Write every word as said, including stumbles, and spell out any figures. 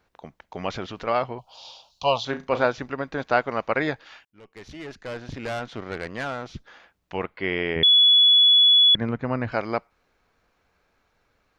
cómo, cómo hacer su trabajo. Pues, sim- o sea, simplemente estaba con la parrilla. Lo que sí es que a veces sí le dan sus regañadas porque teniendo que manejar la